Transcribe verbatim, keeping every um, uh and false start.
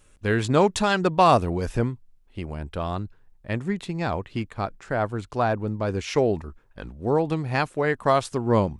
"There's no time to bother with him," he went on, and reaching out he caught Travers Gladwin by the shoulder and whirled him halfway across the room.